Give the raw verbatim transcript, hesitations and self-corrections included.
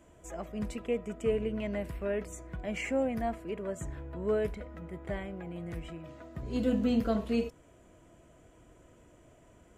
of intricate detailing and efforts, and sure enough it was worth the time and energy. It would be incomplete